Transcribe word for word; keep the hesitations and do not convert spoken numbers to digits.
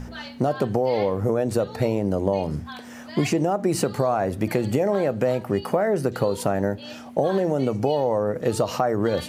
not the borrower who ends up paying the loan. We should not be surprised because generally a bank requires the cosigner only when the borrower is a high risk.